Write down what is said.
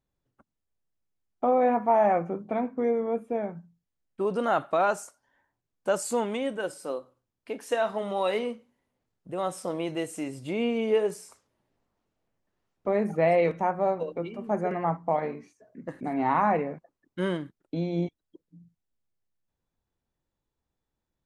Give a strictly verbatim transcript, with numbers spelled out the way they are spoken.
Oi, Rafael, tudo tranquilo e você? Tudo na paz. Tá sumida só. O que que você arrumou aí? Deu uma sumida esses dias? Pois é, eu tava, eu tô Corrida? fazendo uma pós na minha área Hum, e